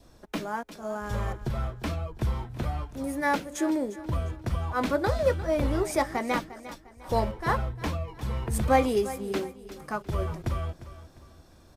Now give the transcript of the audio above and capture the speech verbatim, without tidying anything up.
плакала. Не знаю почему. А потом мне появился хомяк Хомка с болезнью какой-то.